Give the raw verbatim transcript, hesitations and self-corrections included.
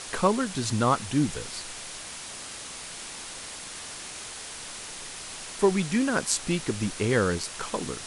Color does not do this. For we do not speak of the air as color,